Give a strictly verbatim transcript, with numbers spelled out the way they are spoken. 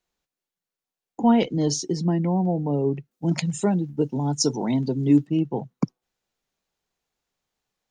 Quietness is my normal mode when confronted with lots of random new people.